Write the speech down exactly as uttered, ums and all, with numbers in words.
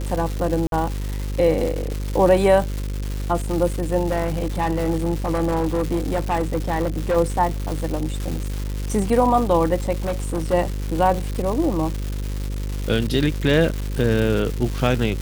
taraflarında e, orayı aslında sizin de heykellerinizin falan olduğu bir yapay zeka ile bir görsel hazırlamıştınız. Çizgi romanı da orada çekmek sizce güzel bir fikir olur mu? Öncelikle e, Ukrayna'yı